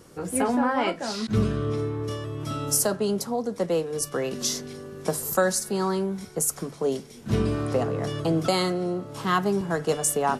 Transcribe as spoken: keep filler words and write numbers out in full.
You're so, so much. Welcome. So being told that the baby was breech, the first feeling is complete failure. And then having her give us the option